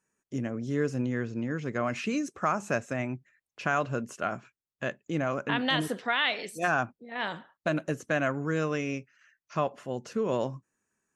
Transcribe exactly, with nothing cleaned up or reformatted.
you know, years and years and years ago. And she's processing childhood stuff. Uh, you know, and, I'm not and, surprised. Yeah. Yeah. And it's been a really helpful tool